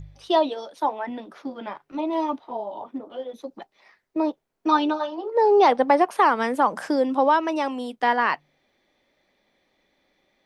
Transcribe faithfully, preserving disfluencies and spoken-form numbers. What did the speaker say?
เที่ยวเยอะ สอง วัน หนึ่ง คืนน่ะ ไม่น่าพอ หนูก็เลยรู้สึกแบบ น้อย น้อย ๆ นิดหนึ่ง อยากจะไปสัก สาม วัน สอง คืน เพราะว่ามันยังมีตลาด